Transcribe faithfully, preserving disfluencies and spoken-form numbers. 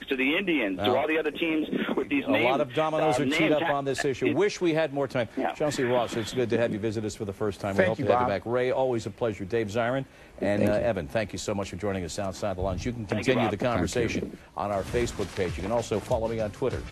to the Indians, well, to all the other teams with these a names. A lot of dominoes uh, are teed up on this issue. Wish we had more time. Yeah. Chelsea Ross, it's good to have you visit us for the first time. Thank we hope you, to have Bob. you back. Ray, always a pleasure. Dave Zirin and uh, Evan, thank you so much for joining us outside the lunch. You can continue you, the conversation on our Facebook page. You can also follow me on Twitter.